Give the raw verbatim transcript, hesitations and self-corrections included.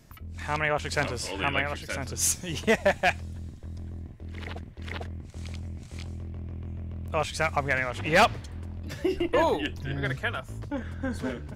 How many electric centers? Oh, How many electric, electric centers? centers? Yeah! Electric center. I'm getting electric. Yep! Oh! We got a Kenneth. Sweet.